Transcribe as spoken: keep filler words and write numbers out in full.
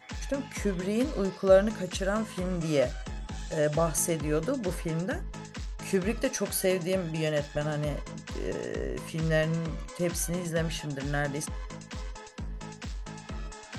Kubrick'in uykularını kaçıran film diye e, bahsediyordu bu filmden. Kubrick de çok sevdiğim bir yönetmen. Hani e, filmlerinin hepsini izlemişimdir neredeyse.